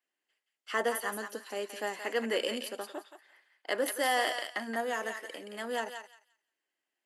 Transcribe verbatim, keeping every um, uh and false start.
حدث عملته في حياتي، فحاجة مضايقاني بصراحة. آآ بس آه، أنا ناوية على خ يعني ناوية على